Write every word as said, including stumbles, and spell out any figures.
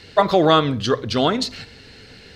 Uncle Rum joins.